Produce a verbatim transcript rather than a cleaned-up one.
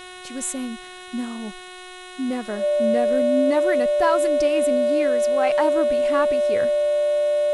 She was saying, no, never, never, never in a thousand days and years will I ever be happy here.